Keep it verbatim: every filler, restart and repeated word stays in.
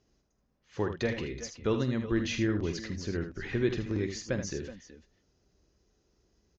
For decades, building a bridge here was considered prohibitively expensive.